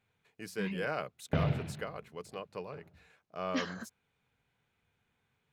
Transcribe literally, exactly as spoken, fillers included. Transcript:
He said, Right. "Yeah, scotch and scotch, what's not to like?" Um